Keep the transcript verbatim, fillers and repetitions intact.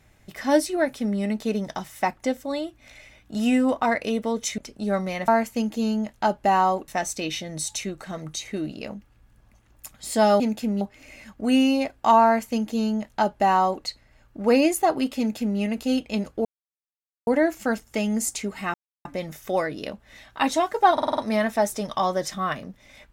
Because you are communicating effectively, you are able to, your manifest, are thinking about manifestations to come to you. So in commu- we are thinking about ways that we can communicate in order for things to happen for you. I talk about manifesting all the time,